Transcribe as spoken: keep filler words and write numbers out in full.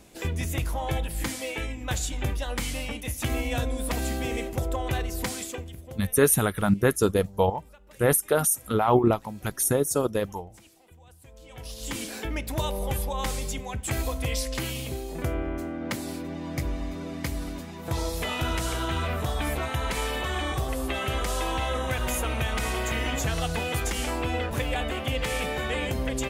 Des écrans de fumée, une machine bien huilée, destinée à nous entuber, mais pourtant on a des solutions qui feront... Necese la grandezo de bo, crescas laŭ la complexeco de bo. Mais toi, François, mais dis-moi, tu protèges qui? Repsamen, tu tiendras ton stylo, prêt à dégainer, et une petite